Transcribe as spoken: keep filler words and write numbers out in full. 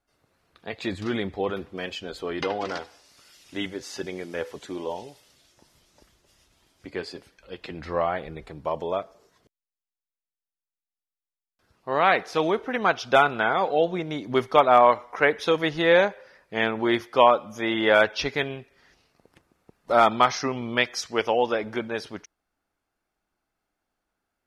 Actually, it's really important to mention as well, you don't want to leave it sitting in there for too long, because it, it can dry and it can bubble up. Alright, so we're pretty much done now. All we need, we've got our crepes over here, and we've got the uh, chicken uh, mushroom mix with all that goodness, which